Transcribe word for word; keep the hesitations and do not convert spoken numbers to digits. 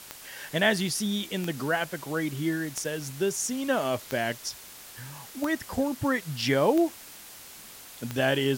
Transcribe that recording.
And as you see in the graphic right here, it says the Cena effect with Corporate Joe. That is